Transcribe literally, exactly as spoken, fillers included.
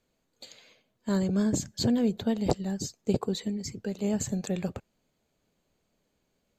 Además, son habituales las discusiones y peleas entre los protagonistas.